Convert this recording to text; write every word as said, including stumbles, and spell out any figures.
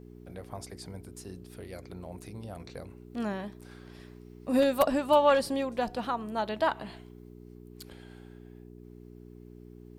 Men det fanns liksom inte tid för egentligen någonting egentligen. Nej. Och hur, hur, vad var det som gjorde att du hamnade där?